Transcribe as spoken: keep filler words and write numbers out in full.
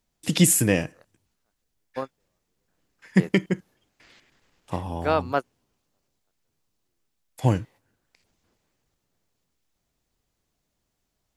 敵っすね。本家あが、まあ。ず、はい。